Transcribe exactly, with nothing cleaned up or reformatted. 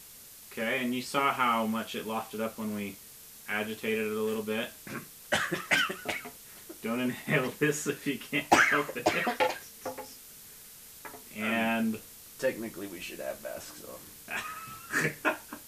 Okay, and you saw how much it lofted up when we agitated it a little bit. Don't inhale this if you can't help it. And... Um, technically we should have masks on.